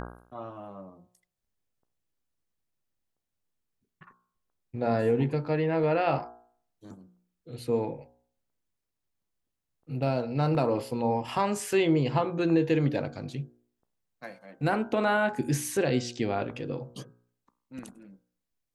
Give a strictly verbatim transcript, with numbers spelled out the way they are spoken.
あなあ、寄りかかりながら、あ、うん。そう、だ、なんだろう、その、半睡眠、半分寝てるみたいな感じ。はいはい。なんとなくうっすら意識はあるけど、うんうん。